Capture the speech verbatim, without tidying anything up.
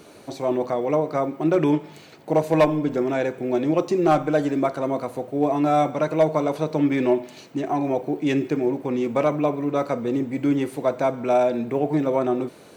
Nasrano ka wala ka andadu kura folam be jamana re kunga ni wati na belaji de makalama ka foko anga barakalaw ka lafta tombino ni anguma ko yente mo ko ni barabla buluda ka beni bidonyi fokata bla ndoko ko la wana no